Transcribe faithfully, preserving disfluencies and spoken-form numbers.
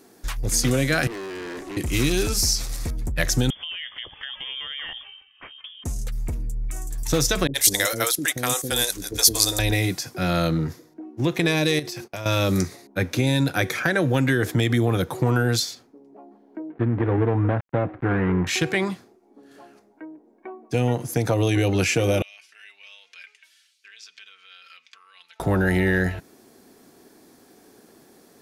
Let's see what I got. It is X-Men. So it's definitely interesting. I, I was pretty confident that this was a nine eight. Um, looking at it, um, again, I kind of wonder if maybe one of the corners didn't get a little messed up during shipping. Don't think I'll really be able to show that off very well, but there is a bit of a, a burr on the corner here.